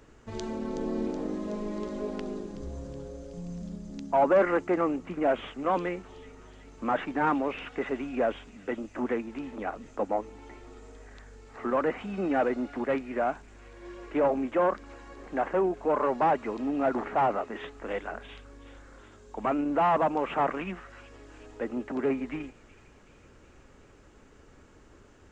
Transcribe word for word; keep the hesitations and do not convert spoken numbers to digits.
Ao ver que non tiñas nome, imaginamos que serías ventureiriña do monte, floreciña aventureira que ao millor naceu co roballo nunha luzada de estrelas. Como andábamos a rir, ventureirí,